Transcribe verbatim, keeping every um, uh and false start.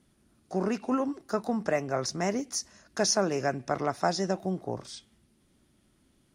Currículum que comprenga els mèrits que s'al·leguen per la fase de concurs.